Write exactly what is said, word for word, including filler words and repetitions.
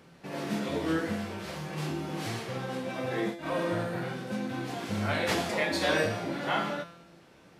Over. Okay, over. Alright, tension. Huh?